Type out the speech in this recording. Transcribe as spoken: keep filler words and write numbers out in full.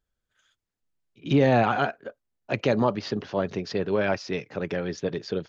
Yeah, I, again, might be simplifying things here. The way I see it kind of go is that it's sort of